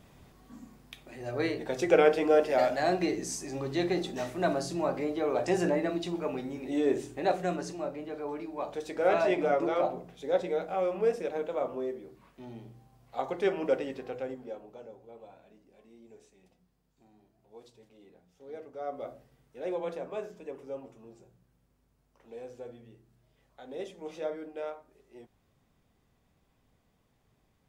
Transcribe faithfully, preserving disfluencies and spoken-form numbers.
Ekachika nti ngati nange ngojeke nafuna amasimu agenjalo atenze nalina mu kibuga mwennyini. Yes. Nenda afuna amasimu agenjalo gawoliwa. Tochigarati ngangambo. Tochigarati nga awe mwese kataba mwebyo. Mm. Akote mundu atejete tatali bya muganda okubanga ali ali innocent. Mm. Obochitegeera. So yatugamba yalayiwa bati amazi tojja kuza mutunuza. Tunayazza bibi. Anayeshi kurusha byonna